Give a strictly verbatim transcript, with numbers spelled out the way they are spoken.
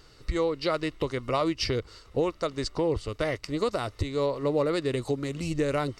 Ho già detto che Vlahović, oltre al discorso tecnico-tattico, lo vuole vedere come leader anche